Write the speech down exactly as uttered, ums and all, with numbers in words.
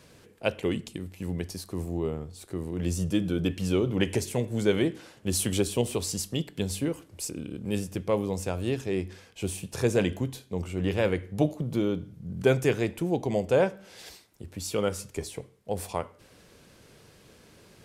at Loïc, et puis vous mettez ce que vous, euh, ce que vous, les idées d'épisodes ou les questions que vous avez, les suggestions sur Sismic, bien sûr. N'hésitez pas à vous en servir et je suis très à l'écoute. Donc, je lirai avec beaucoup d'intérêt tous vos commentaires. Et puis, si on a assez de questions, on fera